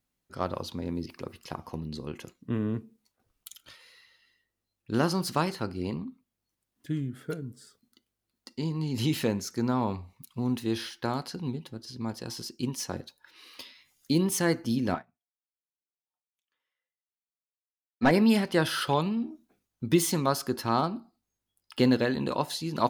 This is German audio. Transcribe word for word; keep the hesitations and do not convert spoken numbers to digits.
gerade aus Miami, glaube ich, klarkommen sollte. Mhm. Lass uns weitergehen. Defense. In die Defense, genau. Und wir starten mit, was ist mal als erstes? Inside. Inside D-Line. Miami hat ja schon ein bisschen was getan, generell in der Offseason, auch